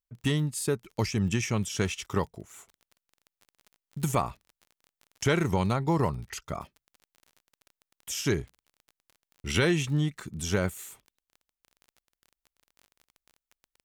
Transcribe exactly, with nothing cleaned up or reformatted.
pięćset osiemdziesiąt sześć kroków. dwa. Czerwona gorączka. trzy. Rzeźnik drzew.